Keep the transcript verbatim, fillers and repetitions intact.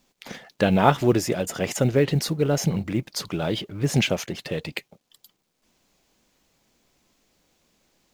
Danach wurde sie als Rechtsanwältin zugelassen und blieb zugleich wissenschaftlich tätig.